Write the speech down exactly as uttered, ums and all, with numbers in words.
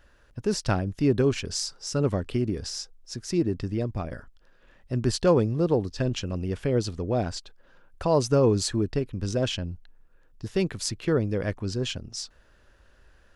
At this time Theodosius, son of Arcadius, succeeded to the empire, and bestowing little attention on the affairs of the West, caused those who had taken possession to think of securing their acquisitions.